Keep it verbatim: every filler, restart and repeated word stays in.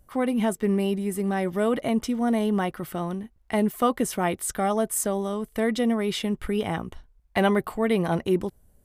Recording has been made using my Rode N T one A microphone and Focusrite Scarlett Solo third generation preamp, and I'm recording on Ableton.